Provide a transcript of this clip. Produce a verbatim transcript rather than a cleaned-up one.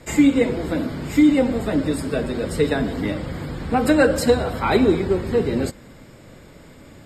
区域链部分，区域链部分就是在这个车厢里面。那这个车还有一个特点的是。